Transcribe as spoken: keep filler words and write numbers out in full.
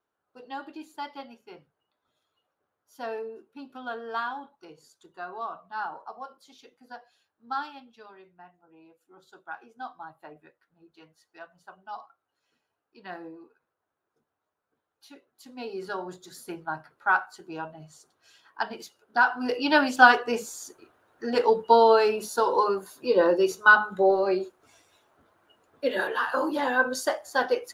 but nobody said anything. So people allowed this to go on. Now, I want to show, because my enduring memory of Russell Brand, he's not my favourite comedian, to be honest. I'm not, you know, to, to me, he's always just seemed like a prat, to be honest. And it's that, you know, he's like this little boy, sort of, you know, this man boy, you know, like, oh yeah, I'm a sex addict.